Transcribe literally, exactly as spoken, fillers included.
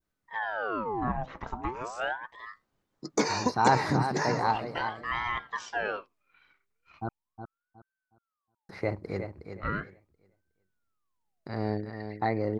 مش عارف مش عارف اي حاجه. شهد ايه ده؟ آه، حاجه دي